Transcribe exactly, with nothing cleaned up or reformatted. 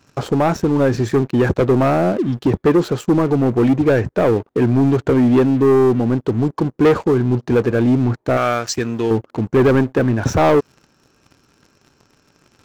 paso más en una decisión que ya está tomada y que espero se asuma como política de Estado. El mundo está viviendo momentos muy complejos, el multilateralismo está siendo completamente amenazado.